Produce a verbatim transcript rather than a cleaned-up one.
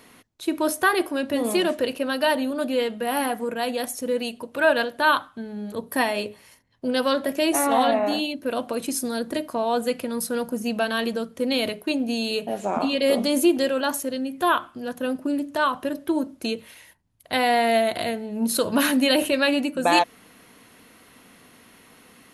Ci può stare come Mm, pensiero perché magari uno direbbe, eh, vorrei essere ricco, però in realtà, mm, ok, una volta che hai i eh, soldi, però poi ci sono altre cose che non sono così banali da ottenere. Quindi dire esatto. desidero la serenità, la tranquillità per tutti, eh, eh, insomma, direi che meglio di Beh, così